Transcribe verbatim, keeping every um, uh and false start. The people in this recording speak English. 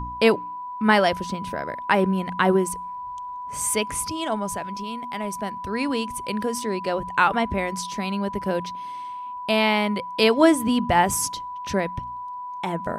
it, my life was changed forever. I mean, I was sixteen, almost seventeen, and I spent three weeks in Costa Rica without my parents, training with the coach, and it was the best trip ever.